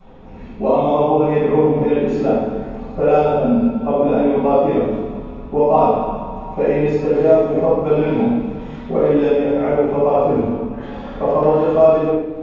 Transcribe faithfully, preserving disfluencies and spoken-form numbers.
وأمره أن يدعوهم إلى الإسلام ثلاثا قبل أن يقاتلهم، وقال: فإن استجابوا فاقبل منهم، وإن لم يفعلوا فقاتلهم. فخرج خالد